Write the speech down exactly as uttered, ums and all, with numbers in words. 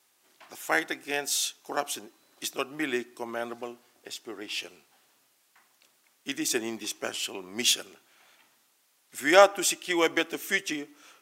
The fight against corruption is not merely a commendable aspiration. It is an indispensable mission. If we are to secure a better future